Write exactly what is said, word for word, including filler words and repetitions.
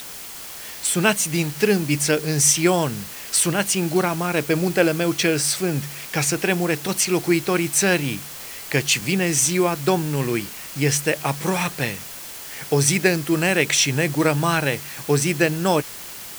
Sunați din trâmbiță în Sion, sunați în gura mare pe muntele meu cel sfânt, ca să tremure toți locuitorii țării, căci vine ziua Domnului, este aproape. O zi de întuneric și negură mare, o zi de nori